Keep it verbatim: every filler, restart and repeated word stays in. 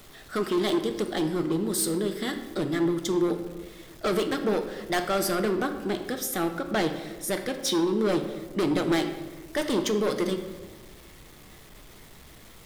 Không khí lạnh tiếp tục ảnh hưởng đến một số nơi khác ở Nam Đông Trung Bộ. Ở Vịnh Bắc Bộ đã có gió Đông Bắc mạnh cấp sáu, cấp bảy, giật cấp chín đến mười, biển động mạnh. Các tỉnh Trung Bộ từ Thanh